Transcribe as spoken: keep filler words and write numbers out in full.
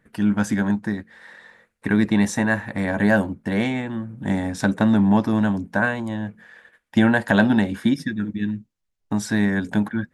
que él básicamente creo que tiene escenas eh, arriba de un tren, eh, saltando en moto de una montaña, tiene una escalando un edificio también. Entonces, el Tom Cruise.